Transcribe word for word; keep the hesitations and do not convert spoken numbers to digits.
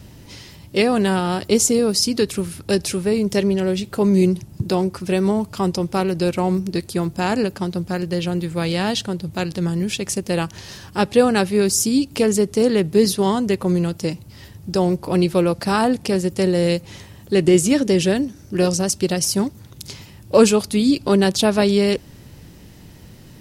Et on a essayé aussi de trouv- euh, trouver une terminologie commune. Donc vraiment, quand on parle de Roms, de qui on parle, quand on parle des gens du voyage, quand on parle de Manouches, et cetera. Après, on a vu aussi quels étaient les besoins des communautés. Donc au niveau local, quels étaient les, les désirs des jeunes, leurs aspirations. Aujourd'hui, on a travaillé